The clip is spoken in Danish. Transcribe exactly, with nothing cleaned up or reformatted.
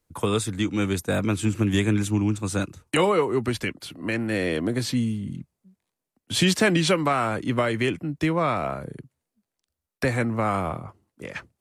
krydre sit liv med, hvis det er, at man synes, man virker en lille smule uinteressant. Jo, jo, jo, bestemt. Men øh, man kan sige, sidst han ligesom var, var i vælten, det var, da han var, ja,